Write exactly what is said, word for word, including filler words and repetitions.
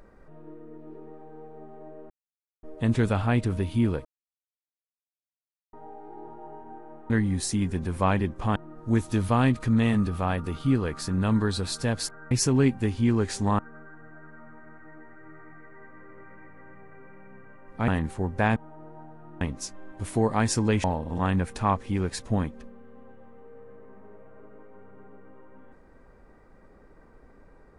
Enter the height of the helix. Here you see the divided pi. With divide command, divide the helix in numbers of steps. Isolate the helix line. Line for bad points. Before isolation, all a line of top helix point.